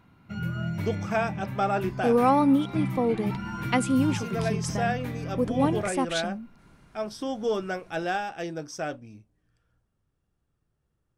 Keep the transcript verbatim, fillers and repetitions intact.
Dukha at Maralita. They were all neatly folded, as he usually keeps them, with one exception. Ang sugo ng ala ay nagsabi,